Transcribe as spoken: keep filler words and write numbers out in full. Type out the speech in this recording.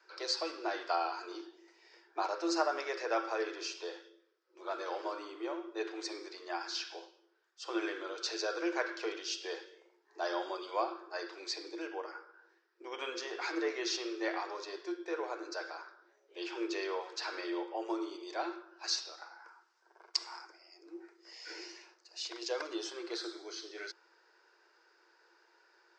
그게 서 있나이다 하니 말하던 사람에게 대답하여 이르시되 누가 내 어머니이며 내 동생들이냐 하시고 손을 내밀어 제자들을 가리켜 이르시되 나의 어머니와 나의 동생들을 보라. 누구든지 하늘에 계신 내 아버지의 뜻대로 하는 자가 내 형제요 자매요 어머니이니라 하시더라. 아멘. 자, 십이 장은 예수님께서 누구신지를